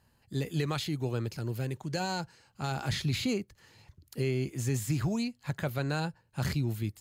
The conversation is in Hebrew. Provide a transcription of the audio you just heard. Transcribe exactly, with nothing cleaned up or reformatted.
למה שהיא גורמת לנו. והנקודה השלישית, זה זיהוי הכוונה החיובית.